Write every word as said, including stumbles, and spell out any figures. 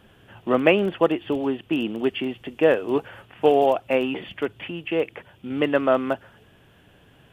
remains what it's always been, which is to go for a strategic minimum